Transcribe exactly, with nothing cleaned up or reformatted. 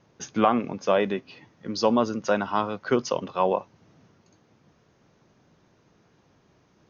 ist lang und seidig, im Sommer sind seine Haare kürzer und rauer.